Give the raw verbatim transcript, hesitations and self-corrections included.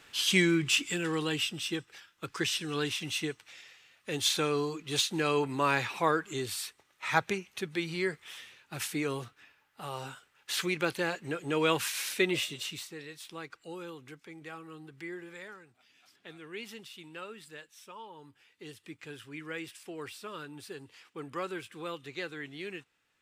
huge in a relationship, a Christian relationship. And so just know my heart is happy to be here. I feel uh, sweet about that. No, Noelle finished it. She said, it's like oil dripping down on the beard of Aaron. And the reason she knows that psalm is because we raised four sons, and when brothers dwelled together in unity,